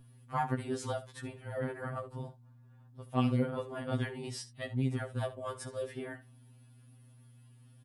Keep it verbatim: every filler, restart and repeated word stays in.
Property was left between her and her uncle, the father of my other niece, and neither of them want to live here.